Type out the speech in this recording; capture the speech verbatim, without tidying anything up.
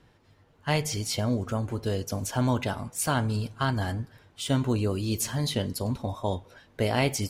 埃及前武装部队总参谋长萨米·阿南宣布有意参选总统后，被埃及